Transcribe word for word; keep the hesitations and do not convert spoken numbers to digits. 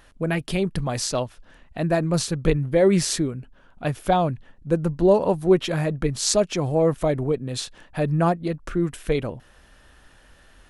When I came to myself, and that must have been very soon, I found that the blow of which I had been such a horrified witness had not yet proved fatal.